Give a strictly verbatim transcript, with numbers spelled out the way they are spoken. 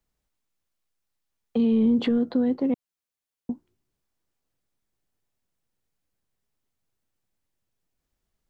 Eh, yo tuve teoría,